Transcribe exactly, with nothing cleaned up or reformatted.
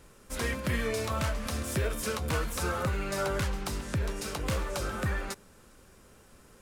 Слепило сердце пацана.